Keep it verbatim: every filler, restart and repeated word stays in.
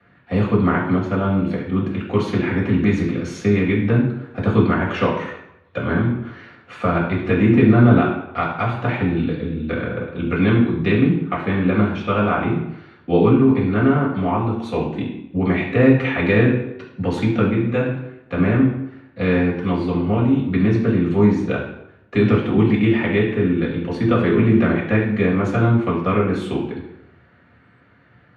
هياخد معاك مثلا في حدود الكورس الحاجات البيزك الاساسيه جدا هتاخد معاك شهر، تمام. فابتديت ان انا لا افتح ال ال البرنامج قدامي عارفين اللي انا هشتغل عليه، واقول له ان انا معلق صوتي ومحتاج حاجات بسيطه جدا، تمام، آه تنظمها لي بالنسبه للفويس ده. تقدر تقول لي ايه الحاجات البسيطه؟ فيقول لي انت محتاج مثلا فلتره للصوت،